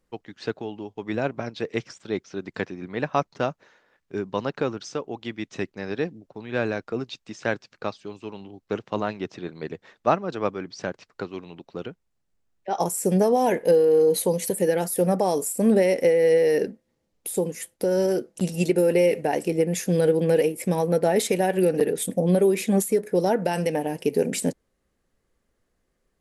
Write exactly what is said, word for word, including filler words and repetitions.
çok yüksek olduğu hobiler bence ekstra ekstra dikkat edilmeli. Hatta e, bana kalırsa o gibi teknelere bu konuyla alakalı ciddi sertifikasyon zorunlulukları falan getirilmeli. Var mı acaba böyle bir sertifika zorunlulukları? Ya aslında var. Ee, sonuçta federasyona bağlısın ve e, sonuçta ilgili böyle belgelerini şunları bunları eğitim alına dair şeyler gönderiyorsun. Onlar o işi nasıl yapıyorlar ben de merak ediyorum. İşte